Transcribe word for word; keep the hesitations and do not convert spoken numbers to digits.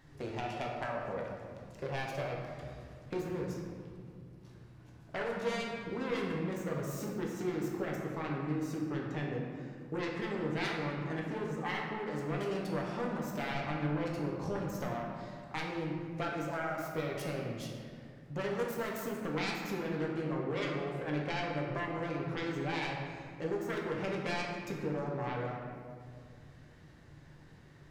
Okay, hashtag power for it. Okay, hashtag. Here's the news. L J, we're in the midst of a super serious quest to find a new superintendent. We're currently without one, and it feels as awkward as running into a homeless guy on your way to a Coinstar. I mean, that is our spare change. But it looks like since the last two ended up being a werewolf and a guy with a bum leg and crazy eye, it looks like we're headed back to good old Myra.